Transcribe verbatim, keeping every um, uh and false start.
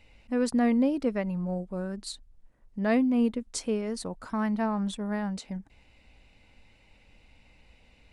There was no need of any more words, no need of tears or kind arms around him.